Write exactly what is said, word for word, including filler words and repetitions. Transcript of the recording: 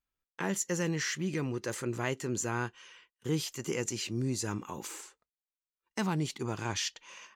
Als er seine Schwiegermutter von weitem sah, richtete er sich mühsam auf. Er war nicht überrascht,